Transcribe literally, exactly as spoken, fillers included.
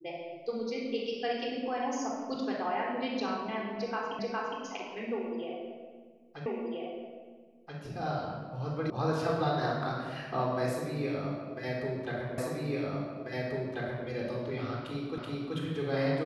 है। तो मुझे एक एक करके मेरे को है ना सब कुछ बताओ यार, मुझे जानना है, मुझे काफी मुझे काफी एक्साइटमेंट हो रही है अ- हो रही है अच्छा, बहुत बड़ी बहुत अच्छा प्लान है आपका। अ, वैसे भी अ, मैं तो उत्तराखंड में भी अ, मैं तो उत्तराखंड में रहता हूँ, तो यहाँ की कुछ की कुछ कुछ जगह है